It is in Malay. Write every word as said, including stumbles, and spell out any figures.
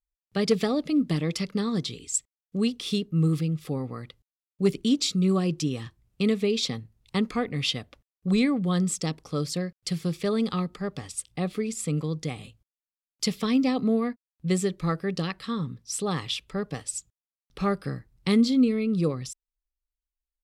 By developing better technologies, we keep moving forward. With each new idea, innovation, and partnership, we're one step closer to fulfilling our purpose every single day. To find out more, visit parker.com slash purpose. Parker, engineering yours.